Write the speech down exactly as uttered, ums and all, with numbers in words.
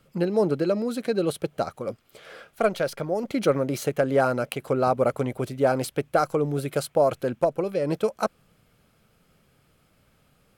nel mondo della musica e dello spettacolo. Francesca Monti, giornalista italiana che collabora con i quotidiani Spettacolo, Musica, Sport e Il Popolo Veneto, ha